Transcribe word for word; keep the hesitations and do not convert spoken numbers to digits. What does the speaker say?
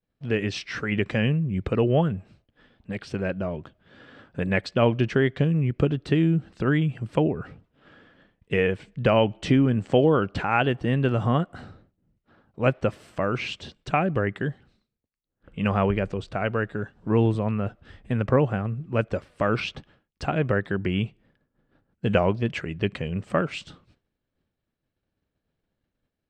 that is treat a coon, you put a one next to that dog. The next dog to treat a coon, you put a two, three, and four. If dog two and four are tied at the end of the hunt, let the first tiebreaker, you know how we got those tiebreaker rules on the in the Pearl Hound, let the first tiebreaker be the dog that treated the coon first.